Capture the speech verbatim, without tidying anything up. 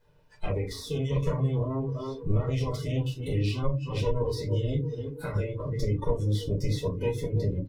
avec Sonia Carnero, Marie Gentric et Jean Jean Rosséguier, à réécouter quand vous souhaitez sur B F M T V.